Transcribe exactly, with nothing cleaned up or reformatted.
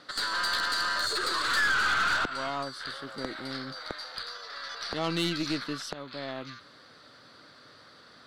Wow, such a great game. Y'all need to get this so bad.